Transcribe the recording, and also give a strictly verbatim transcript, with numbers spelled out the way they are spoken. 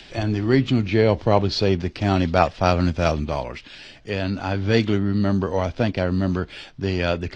and the regional jail probably saved the county about five hundred thousand dollars. And I vaguely remember, or I think I remember, the uh, the